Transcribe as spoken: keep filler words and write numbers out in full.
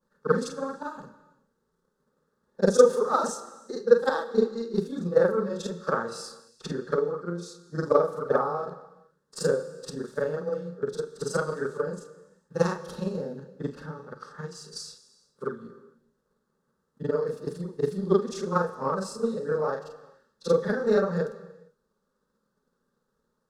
Permission over time. And so for us, it, the fact, if you've never mentioned Christ to your coworkers, your love for God, to, to your family, or to, to some of your friends, that can become a crisis for you. You know, if, if you if you look at your life honestly and you're like, so apparently I don't have